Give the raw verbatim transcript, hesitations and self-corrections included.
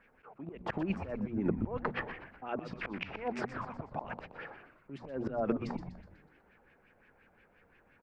We get tweets at reading the book. Uh, this is from Chance Copperpot, who says, um,